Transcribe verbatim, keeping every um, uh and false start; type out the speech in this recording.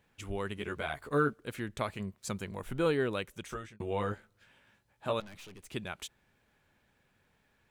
war to get her back. Or if you're talking something more familiar, like the Trojan War, Helen actually gets kidnapped.